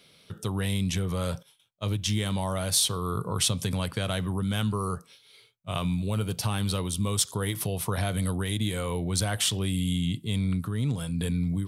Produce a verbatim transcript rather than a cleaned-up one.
the range of a of a G M R S or or something like that. I remember um, one of the times I was most grateful for having a radio was actually in Greenland, and we